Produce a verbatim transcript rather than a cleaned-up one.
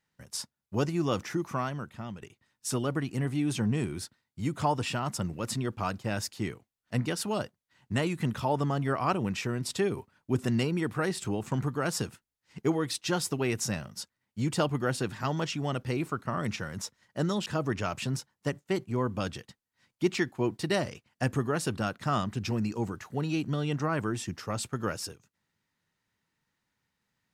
Whether you love true crime or comedy, celebrity interviews or news, you call the shots on what's in your podcast queue. And guess what? Now you can call them on your auto insurance too with the Name Your Price tool from Progressive. It works just the way it sounds. You tell Progressive how much you want to pay for car insurance, and they'll have coverage options that fit your budget. Get your quote today at Progressive dot com to join the over twenty-eight million drivers who trust Progressive.